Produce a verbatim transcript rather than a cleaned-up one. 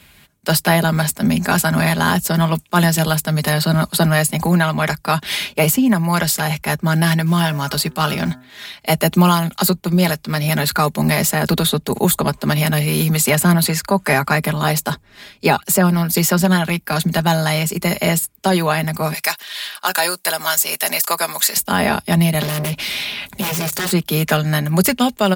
tuosta elämästä, minkä on saanut elää. Että se on ollut paljon sellaista, mitä ei ole osannut edes niinku unelmoidakaan. Ja ei siinä muodossa ehkä, että mä oon nähnyt maailmaa tosi paljon. Että et me ollaan asuttu mielettömän hienoissa kaupungeissa ja tutustuttu uskomattoman hienoihin ihmisiä. Saanut siis kokea kaikenlaista. Ja se on, on, siis se on sellainen rikkaus, mitä välillä ei edes itse edes tajua ennen kuin ehkä alkaa juttelemaan siitä, niistä kokemuksista ja, ja niin edelleen. Niin, niin siis tosi kiitollinen. Mutta sitten loppujen